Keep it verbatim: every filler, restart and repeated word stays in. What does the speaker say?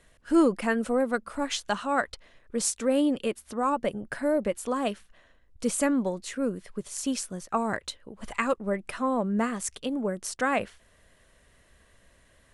Who can forever crush the heart, restrain its throbbing, curb its life, dissemble truth with ceaseless art, with outward calm mask inward strife?